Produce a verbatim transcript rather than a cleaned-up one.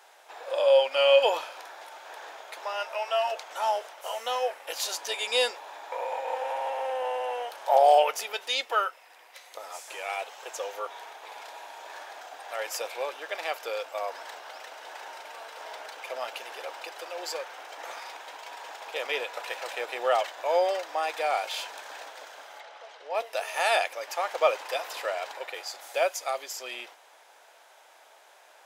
Oh no. Come on. Oh no. No. Oh no. It's just digging in. Oh, oh it's even deeper. Oh God. It's over. Alright, Seth. Well, you're going to have to... Um, come on. Can you get up? Get the nose up. Okay, I made it. Okay, okay, okay. We're out. Oh my gosh. What the heck? Like, talk about a death trap. Okay, so that's obviously...